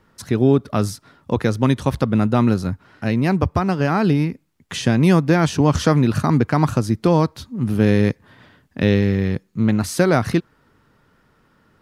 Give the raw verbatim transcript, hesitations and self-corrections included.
שכירות, אז אוקיי, אז בוא נדחוף את הבן אדם לזה. העניין בפן הריאלי, כשאני יודע שהוא עכשיו נלחם בכמה חזיתות, ומנסה להכיל